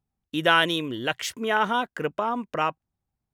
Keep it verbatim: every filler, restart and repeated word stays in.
इदानीं लक्ष्म्याः कृपां प्राप्तुं